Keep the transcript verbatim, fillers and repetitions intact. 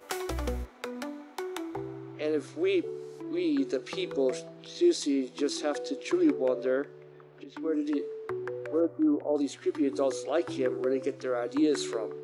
And if we, we, the people, seriously just have to truly wonder, just where did it, where do all these creepy adults like him, where they get their ideas from?